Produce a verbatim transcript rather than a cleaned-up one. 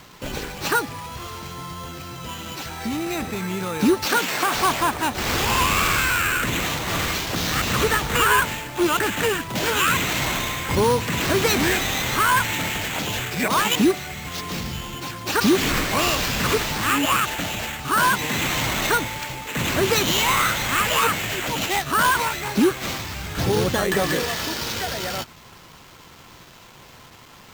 逃げてみろよ。ゆっはっはっはっは。ブラック。こうそれで。は。ゆっ。ゆっ。ありゃ。は。それで。ありゃ。は。ゆっ。交代だぜ。